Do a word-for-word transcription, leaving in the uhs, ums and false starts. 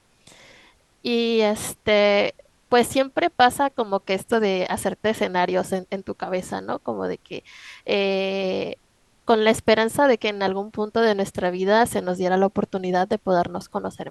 Y este, pues siempre pasa como que esto de hacerte escenarios en, en tu cabeza, ¿no? Como de que eh, con la esperanza de que en algún punto de nuestra vida se nos diera la oportunidad de podernos conocer